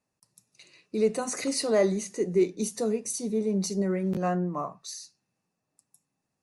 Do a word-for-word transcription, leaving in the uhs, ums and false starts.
Il est inscrit sur la liste des Historic Civil Engineering Landmarks.